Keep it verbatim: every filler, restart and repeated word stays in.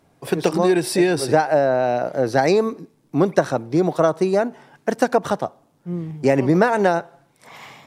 في التقدير السياسي زعيم منتخب ديمقراطيا ارتكب خطأ. يعني بمعنى